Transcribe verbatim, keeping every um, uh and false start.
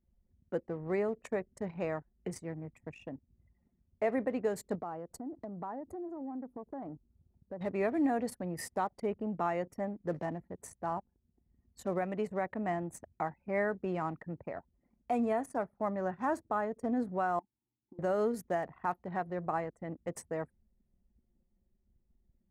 But the real trick to hair is your nutrition. Everybody goes to biotin, and biotin is a wonderful thing. But have you ever noticed when you stop taking biotin, the benefits stop? So Remedies recommends our hair beyond compare. And yes, our formula has biotin as well. Those that have to have their biotin, it's there